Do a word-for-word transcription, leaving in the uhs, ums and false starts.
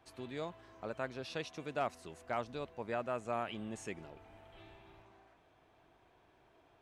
studio, ale także sześciu wydawców. Każdy odpowiada za inny sygnał.